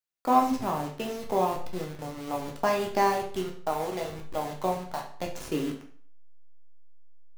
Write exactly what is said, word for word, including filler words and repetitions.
剛才經過屯門龍輝街，見到你老公架的士。